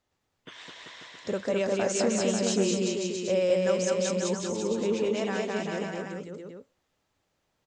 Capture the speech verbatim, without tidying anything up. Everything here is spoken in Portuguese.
Trocaria facilmente, é, não sentindo regenerado, entendeu?